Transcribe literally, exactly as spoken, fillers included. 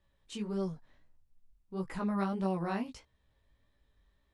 She will... will come around all right?